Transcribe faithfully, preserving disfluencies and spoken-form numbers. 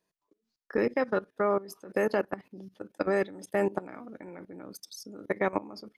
Kõigepealt proovis ta tedre tähtede tätoveerimist enda näol, enne kui nõustus seda tegema oma sõbrale.